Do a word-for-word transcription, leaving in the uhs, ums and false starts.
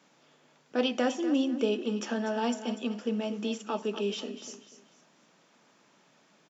But it doesn't mean they internalize and implement these obligations.